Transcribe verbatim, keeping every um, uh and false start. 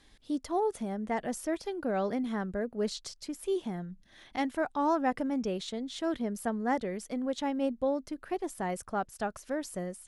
He told him that a certain girl in Hamburg wished to see him, and for all recommendation showed him some letters in which I made bold to criticize Klopstock's verses.